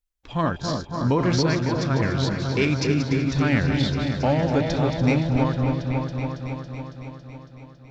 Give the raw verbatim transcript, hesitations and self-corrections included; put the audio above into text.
Parts, motorcycle tires, A T V tires, all the top name